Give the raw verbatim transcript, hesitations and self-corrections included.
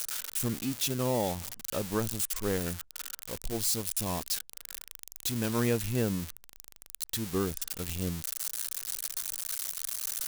From each and all, a breath of prayer, a pulse of thought, to memory of him, to birth of him.